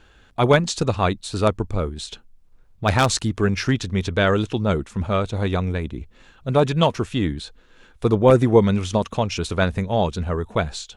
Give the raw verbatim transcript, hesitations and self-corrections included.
I went to the Heights as I proposed. My housekeeper entreated me to bear a little note from her to her young lady, and I did not refuse, for the worthy woman was not conscious of anything odd in her request.